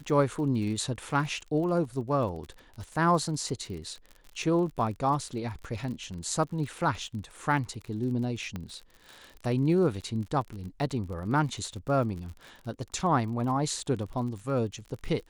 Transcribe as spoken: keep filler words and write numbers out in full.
joyful news had flashed all over the world. A thousand cities, chilled by ghastly apprehension, suddenly flashed into frantic illuminations. They knew of it in Dublin, Edinburgh, Manchester, Birmingham, at the time when I stood upon the verge of the pit